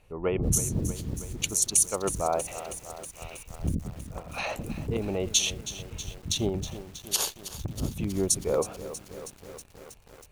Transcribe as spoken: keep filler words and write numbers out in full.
the Ravens, which was discovered by uh, A M N H team a few years ago.